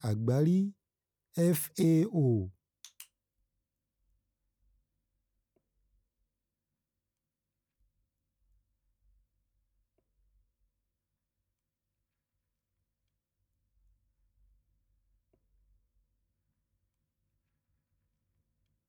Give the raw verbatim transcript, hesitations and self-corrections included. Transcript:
Àgbárí F A O.